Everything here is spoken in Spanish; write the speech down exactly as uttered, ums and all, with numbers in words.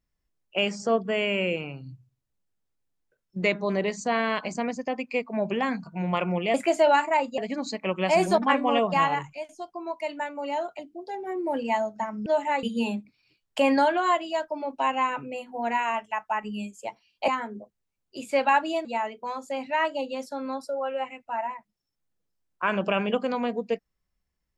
eso de, de poner esa, esa meseta de que como blanca, como marmoleada. Es que se va a rayar. Yo no sé qué es lo que le hacen, Eso, un marmoleo raro. marmoleada, eso como que el marmoleado, el punto del marmoleado también lo raya bien, que no lo haría como para mejorar la apariencia, ando, y se va bien ya, y cuando se raya y eso no se vuelve a reparar. Ah, no, pero a mí lo que no me gusta es